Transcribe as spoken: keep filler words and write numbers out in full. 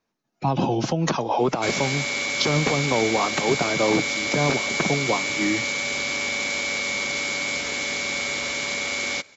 八號風球好大風，將軍澳環保大道而家橫風橫雨。